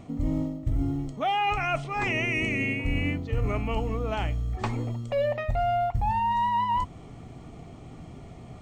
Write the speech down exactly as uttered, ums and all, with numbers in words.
Well, I slave till the moonlight.